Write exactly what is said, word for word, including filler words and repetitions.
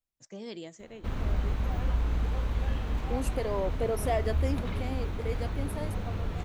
Es que debería ser ella. Uy, pero, pero, o sea, ya te digo que ella piensa eso.